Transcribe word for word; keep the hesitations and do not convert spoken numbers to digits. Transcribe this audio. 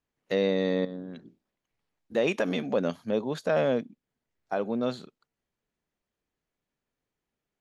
Eh, de ahí también, bueno, me gusta algunos,